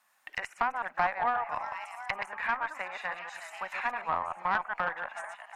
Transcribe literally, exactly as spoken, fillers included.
is sponsored by Oracle and is a conversation with Honeywell of Mark Burgess.